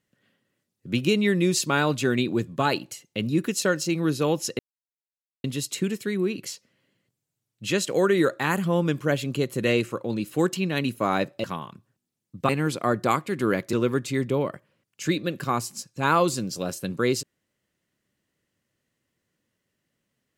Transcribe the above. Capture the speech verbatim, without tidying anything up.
Begin your new smile journey with Byte, and you could start seeing results in just two to three weeks. Just order your at-home impression kit today for only fourteen ninety-five dollars at com. Byters are doctor-direct delivered to your door. Treatment costs thousands less than braces.